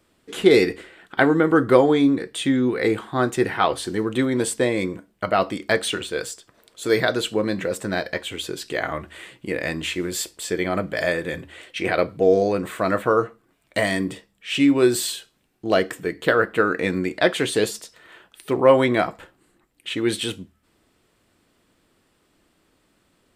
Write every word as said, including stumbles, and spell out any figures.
Kid, I remember going to a haunted house and they were doing this thing about The Exorcist. So they had this woman dressed in that exorcist gown, you know, and she was sitting on a bed and she had a bowl in front of her, and she was like the character in The Exorcist, throwing up. She was just